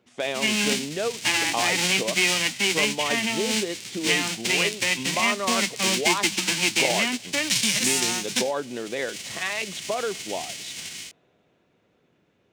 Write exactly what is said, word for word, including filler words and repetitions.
found the notes I took from my visit to a great monarch watch garden, meaning the gardener there tags butterflies